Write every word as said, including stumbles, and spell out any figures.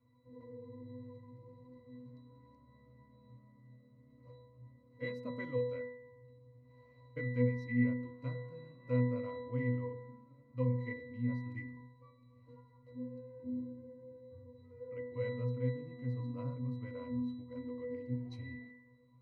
Esta pelota pertenecía a tu tatara, tatarabuelo, don Jeremías Little. ¿Recuerdas, Frederick, esos largos veranos jugando con ella? Sí.